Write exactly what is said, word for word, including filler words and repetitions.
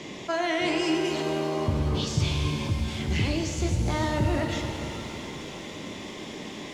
He said, hey sister.